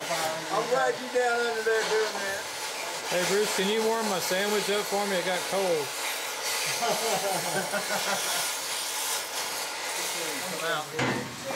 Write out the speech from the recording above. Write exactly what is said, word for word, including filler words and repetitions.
I'm glad you down under there doing that. Hey Bruce, can you warm my sandwich up for me? It got cold. Come out.